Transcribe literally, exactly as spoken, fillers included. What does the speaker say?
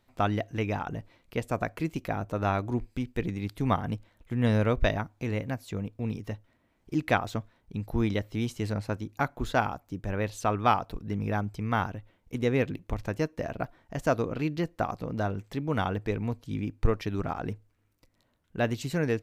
battaglia legale, che è stata criticata da gruppi per i diritti umani, l'Unione Europea e le Nazioni Unite. Il caso, in cui gli attivisti sono stati accusati per aver salvato dei migranti in mare e di averli portati a terra, è stato rigettato dal Tribunale per motivi procedurali. La decisione del